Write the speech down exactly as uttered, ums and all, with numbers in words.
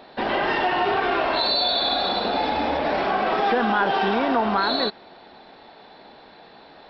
Se Martín, no mames.